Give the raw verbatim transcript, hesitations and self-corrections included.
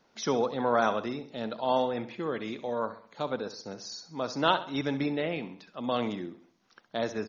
Sexual immorality and all impurity or covetousness must not even be named among you, as is